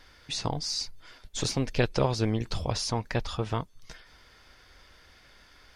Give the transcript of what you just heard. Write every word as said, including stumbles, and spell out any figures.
sens soixante-quatorze mille trois cent quatre-vingts